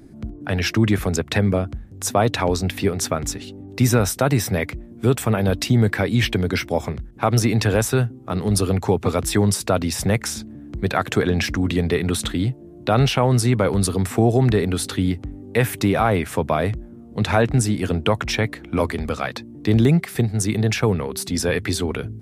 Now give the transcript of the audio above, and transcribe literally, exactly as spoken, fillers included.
Eine Studie von September zweitausendvierundzwanzig. Dieser Study Snack wird von einer Thieme-K I-Stimme gesprochen. Haben Sie Interesse an unseren Kooperationsstudy Snacks mit aktuellen Studien der Industrie? Dann schauen Sie bei unserem Forum der Industrie F D I vorbei und halten Sie Ihren DocCheck-Login bereit. Den Link finden Sie in den Shownotes dieser Episode.